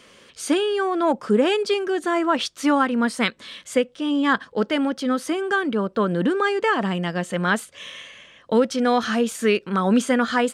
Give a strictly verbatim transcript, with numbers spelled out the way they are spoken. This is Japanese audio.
専用のクレンジング剤は必要ありません。石鹸やお手持ちの洗顔料とぬるま湯で洗い流せます。お家の排水、まあ、お店の排